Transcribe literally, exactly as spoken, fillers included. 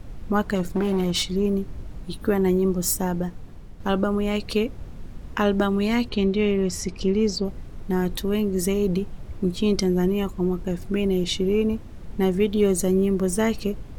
mwaka elfu mbili na ishirini ikiwa na nyimbo saba. Albamu yake albamu yake ndio iliyosikilizwa na watu wengi zaidi nchini Tanzania kwa mwaka elfu mbili na ishirini, na video za nyimbo zake